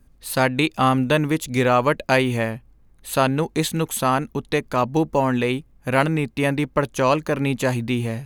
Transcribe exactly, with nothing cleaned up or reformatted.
ਸਾਡੀ ਆਮਦਨ ਵਿੱਚ ਗਿਰਾਵਟ ਆਈ ਹੈ! ਸਾਨੂੰ ਇਸ ਨੁਕਸਾਨ ਉੱਤੇ ਕਾਬੂ ਪਾਉਣ ਲਈ ਰਣਨੀਤੀਆਂ ਦੀ ਪੜਝੋਲ ਕਰਨੀ ਚਾਹੀਦੀ ਹੈ।